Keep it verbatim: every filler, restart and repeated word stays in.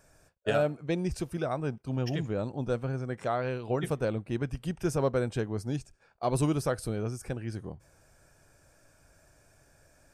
Ja. Ähm, wenn nicht so viele andere drumherum Stimmt. wären und einfach eine klare Rollenverteilung gäbe. Die gibt es aber bei den Jaguars nicht. Aber so wie du sagst, Tony, das ist kein Risiko.